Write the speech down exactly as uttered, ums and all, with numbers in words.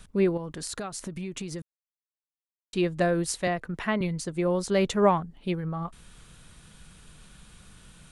We will discuss the beauties of of those fair companions of yours later on, he remarked.